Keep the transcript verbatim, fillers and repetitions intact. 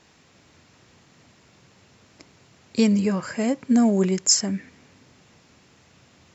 in your head на улице